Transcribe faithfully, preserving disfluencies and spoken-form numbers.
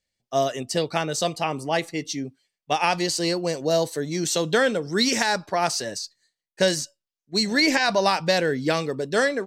uh, until kind of sometimes life hits you. But obviously it went well for you. So during the rehab process, because we rehab a lot better younger, but during the